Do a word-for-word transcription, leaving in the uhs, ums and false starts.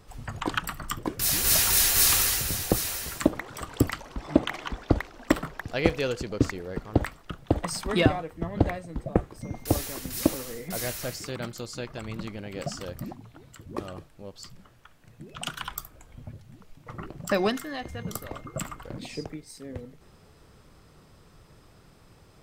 I gave the other two books to you, right, Connor? I swear yeah. to God, if no one dies until episode four, get me sorry. I got texted, I'm so sick, that means you're gonna get sick. Oh, whoops. Hey, when's the next episode? It should be soon.